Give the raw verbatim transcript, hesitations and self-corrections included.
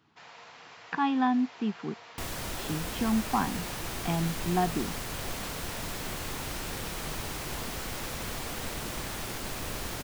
Kailan seafood, Xinqianghuan, and Laddu.